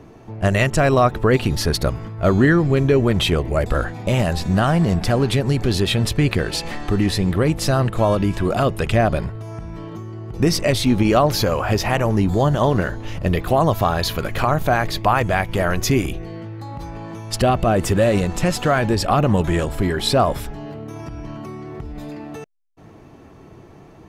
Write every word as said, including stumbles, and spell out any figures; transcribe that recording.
an anti-lock braking system, a rear window windshield wiper, and nine intelligently positioned speakers, producing great sound quality throughout the cabin. This S U V also has had only one owner, and it qualifies for the Carfax buyback guarantee. Stop by today and test drive this automobile for yourself.